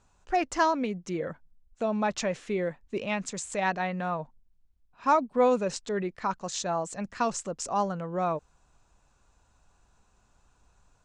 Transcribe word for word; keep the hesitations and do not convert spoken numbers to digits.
Pray tell me, dear, though much I fear, the answer sad I know. How grow the sturdy cockle shells and cowslips all in a row?